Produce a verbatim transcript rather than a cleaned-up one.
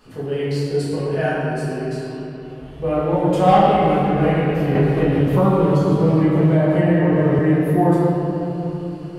for leaks, this boat had these leaks. But what we're talking about tonight in the affirmatives is when we come back in, we're going to reinforce